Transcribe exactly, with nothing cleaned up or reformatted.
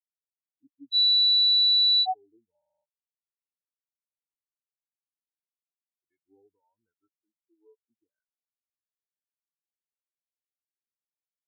rolled on ever since the world began.